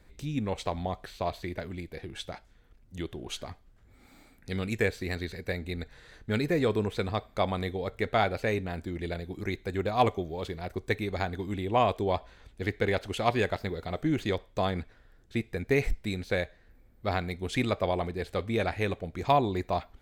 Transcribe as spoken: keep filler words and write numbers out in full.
kiinnosta maksaa siitä ylitehystä jutusta. Ja me on itse siihen siis etenkin, me on itse joutunut sen hakkaamaan niinku oikein päätä seinään tyylillä niinku yrittäjyyden alkuvuosina, että kun teki vähän niinku ylilaatua, ja sitten periaatteessa kun se asiakas niinku ekana pyysi jotain, sitten tehtiin se vähän niinku sillä tavalla, miten sitä on vielä helpompi hallita,